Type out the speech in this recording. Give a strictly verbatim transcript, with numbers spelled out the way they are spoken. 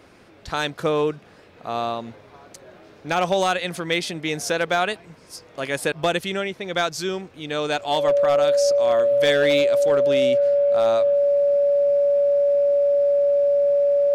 time code. Um, not a whole lot of information being said about it, like I said. But if you know anything about Zoom, you know that all of our products are very affordably uh,